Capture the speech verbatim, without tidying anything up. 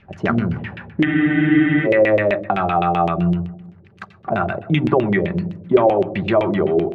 讲呃呃运动员要比较有